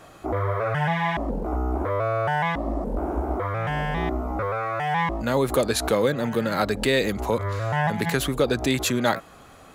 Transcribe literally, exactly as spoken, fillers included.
Now we've got this going, I'm going to add a gate input, and because we've got the detune act